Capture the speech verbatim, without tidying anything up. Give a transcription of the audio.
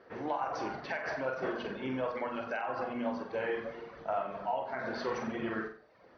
lots of text message and emails, more than a thousand emails a day, um, all kinds of social media